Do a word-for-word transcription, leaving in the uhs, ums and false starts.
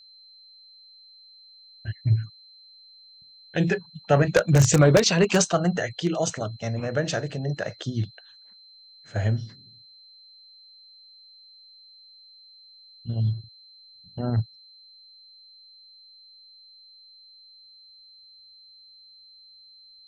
انت طب انت بس ما يبانش عليك يا اسطى ان انت اكيل اصلا، يعني ما يبانش عليك ان انت اكيل. فاهم؟ مم. مم.